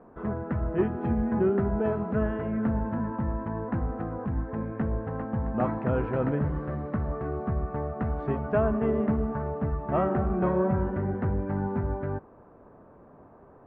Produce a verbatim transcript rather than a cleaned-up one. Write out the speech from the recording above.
est une merveille, marque à jamais cette année à Noël.